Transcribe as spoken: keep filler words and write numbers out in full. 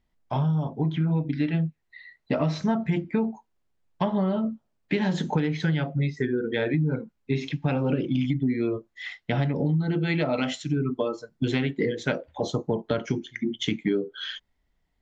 Aa, o gibi hobilerim ya aslında pek yok ama birazcık koleksiyon yapmayı seviyorum yani bilmiyorum. Eski paralara ilgi duyuyorum. Yani onları böyle araştırıyorum bazen. Özellikle mesela pasaportlar çok ilgimi çekiyor.